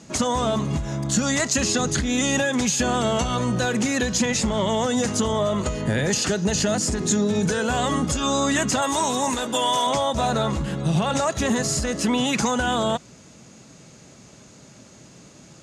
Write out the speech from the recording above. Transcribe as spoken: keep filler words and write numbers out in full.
تو هم توی چشات خیره میشم، درگیر چشمای تو هم، عشقت نشسته تو دلم، توی تموم باورم، حالا که حست میکنم